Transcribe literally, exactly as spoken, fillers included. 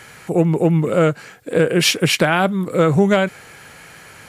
um, um äh, äh, Sterben, äh, Hungern.